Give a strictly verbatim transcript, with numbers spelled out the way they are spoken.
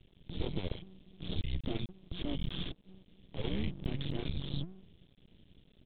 Nummer sieben fünf. Bei Frequenz